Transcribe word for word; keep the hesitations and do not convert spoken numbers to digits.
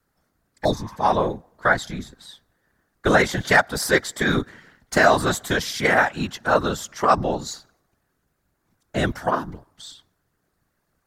also follow Christ Jesus. Galatians chapter six, two tells us to share each other's troubles and problems.